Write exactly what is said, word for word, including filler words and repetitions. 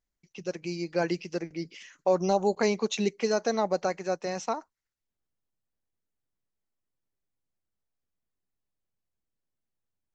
किधर गई, ये गाड़ी किधर गई। और ना वो कहीं कुछ लिख के जाते हैं ना बता के जाते हैं ऐसा।